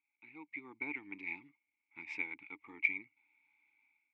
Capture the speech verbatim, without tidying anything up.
"I hope you are better, madame," I said, approaching.